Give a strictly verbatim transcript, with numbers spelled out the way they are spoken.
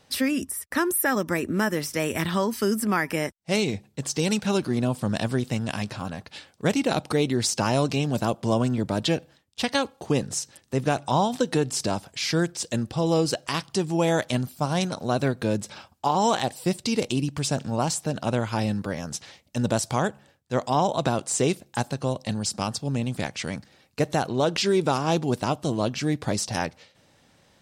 treats. Come celebrate Mother's Day at Whole Foods Market. Hey, it's Danny Pellegrino from Everything Iconic. Ready to upgrade your style game without blowing your budget? Check out Quince. They've got all the good stuff, shirts and polos, activewear, and fine leather goods, all at fifty to eighty percent less than other high-end brands. And the best part? They're all about safe, ethical, and responsible manufacturing. Get that luxury vibe without the luxury price tag.